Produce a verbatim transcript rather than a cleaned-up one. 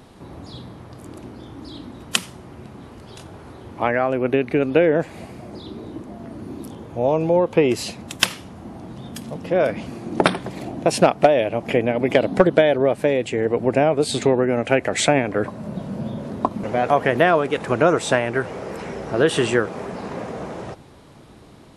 By golly, we did good there. One more piece. Okay. That's not bad. Okay, now we got a pretty bad rough edge here, but we're now this is where we're going to take our sander. Okay, now we get to another sander. Now this is your